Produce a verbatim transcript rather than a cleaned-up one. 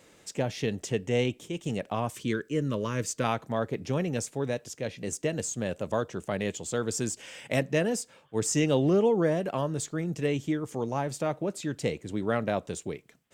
Discussion today, kicking it off here in the livestock market. Joining us for that discussion is Dennis Smith of Archer Financial Services. And Dennis, we're seeing a little red on the screen today here for livestock. What's your take as we round out this week?